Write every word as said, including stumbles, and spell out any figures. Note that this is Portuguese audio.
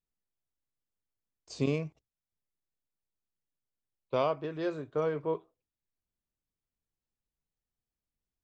Sim, tá, beleza. Então eu vou.